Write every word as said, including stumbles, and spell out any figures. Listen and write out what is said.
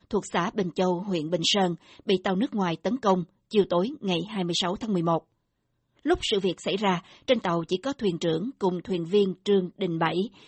thuộc xã Bình Châu, huyện Bình Sơn, bị tàu nước ngoài tấn công chiều tối ngày hai mươi sáu tháng mười một. Lúc sự việc xảy ra, trên tàu chỉ có thuyền trưởng cùng thuyền viên Trương Đình Bảy